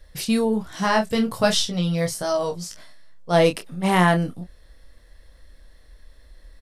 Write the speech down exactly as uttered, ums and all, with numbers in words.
If you have been questioning yourselves, like, man,